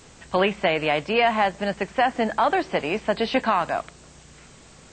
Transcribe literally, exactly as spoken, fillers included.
Police say the idea has been a success in other cities such as Chicago.